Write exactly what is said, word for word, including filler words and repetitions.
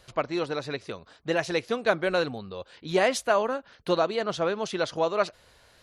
partidos de la selección, de la selección campeona del mundo. Y a esta hora todavía no sabemos si las jugadoras